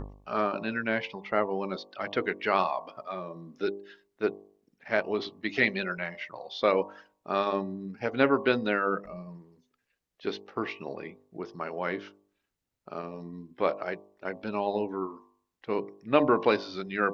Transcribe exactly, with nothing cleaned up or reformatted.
uh, an international travel when I took a job um, that that had, was became international. So um, have never been there um, just personally with my wife, um, but I I've been all over to a number of places in Europe.